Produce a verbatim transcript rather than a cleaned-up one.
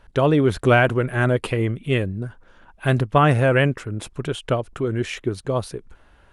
Dolly was glad when Anna came in, and by her entrance put a stop to Anushka's gossip.